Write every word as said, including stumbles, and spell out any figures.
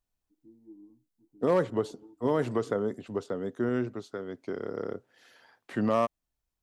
Ouais, ouais, je bosse, ouais, ouais, je bosse avec, je bosse avec eux, je bosse avec euh, Puma.